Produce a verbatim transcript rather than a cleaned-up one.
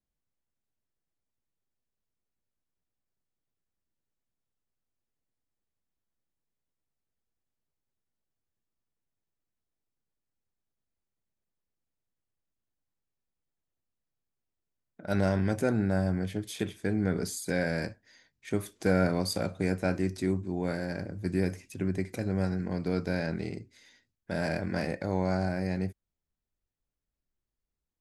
انا عامه ما شفتش الفيلم، بس آه، شفت آه، وثائقيات على اليوتيوب وفيديوهات كتير بتتكلم عن الموضوع ده يعني. ما ما هو يعني